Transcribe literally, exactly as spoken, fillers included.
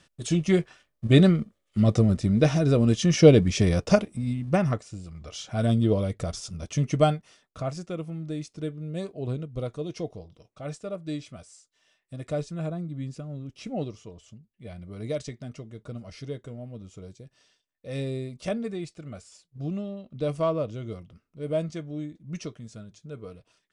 Çünkü benim matematiğimde her zaman için şöyle bir şey yatar. Ben haksızımdır herhangi bir olay karşısında. Çünkü ben karşı tarafımı değiştirebilme olayını bırakalı çok oldu. Karşı taraf değişmez. Yani karşımda herhangi bir insan olur, kim olursa olsun. Yani böyle gerçekten çok yakınım, aşırı yakınım olmadığı sürece e, kendini değiştirmez. Bunu defalarca gördüm. Ve bence bu birçok insan için de böyle.